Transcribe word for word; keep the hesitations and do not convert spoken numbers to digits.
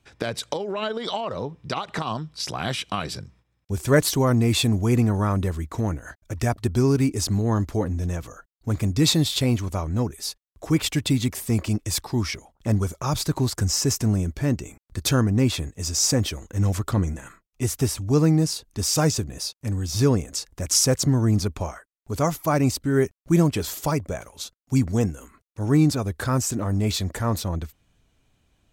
That's O'Reilly Auto dot com slash Eisen. With threats to our nation waiting around every corner, adaptability is more important than ever. When conditions change without notice, quick strategic thinking is crucial. And with obstacles consistently impending, determination is essential in overcoming them. It's this willingness, decisiveness, and resilience that sets Marines apart. With our fighting spirit, we don't just fight battles, we win them. Marines are the constant our nation counts on to